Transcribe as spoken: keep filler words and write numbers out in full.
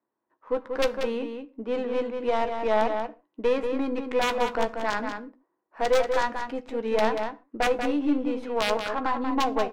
खुद कर दी दिल विल प्यार प्यार, देश में निकला होगा चांद, हरे कांच की चुरिया बायदि हिंदी श'आव खामानि मावबाय।